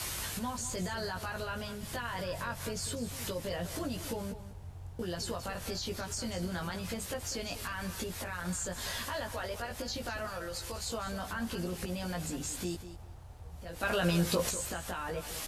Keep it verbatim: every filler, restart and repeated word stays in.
mosse dalla parlamentare a Pesutto per alcuni commenti sulla sua partecipazione ad una manifestazione anti-trans, alla quale parteciparono lo scorso anno anche gruppi neonazisti al Parlamento statale.